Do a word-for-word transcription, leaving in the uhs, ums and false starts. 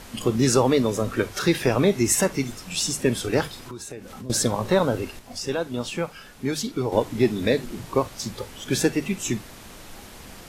rencontre désormais dans un club très fermé des satellites du système solaire qui possèdent un océan interne avec Encelade bien sûr, mais aussi Europe, Ganymède ou encore Titan. Ce que cette étude suppose